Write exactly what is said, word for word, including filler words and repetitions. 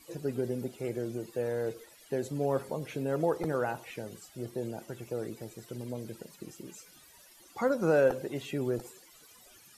relatively good indicator that there there's more function, there are more interactions within that particular ecosystem among different species. Part of the, the issue with